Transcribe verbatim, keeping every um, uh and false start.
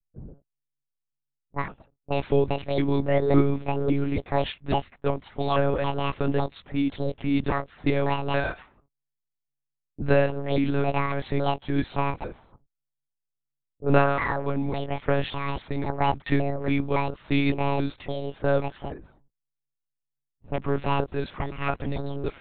Also that they will then move and newly cache desk.flownf and http.conf. Then reload our select to set. Now when we refresh our web tool we will see those two services. To prevent this from happening in the